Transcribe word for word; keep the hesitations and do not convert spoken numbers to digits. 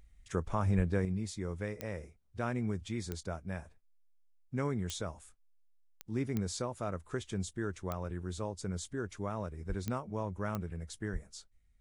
Stra página de inicio va, dining with jesus dot net. Knowing yourself. Leaving the self out of Christian spirituality results in a spirituality that is not well grounded in experience.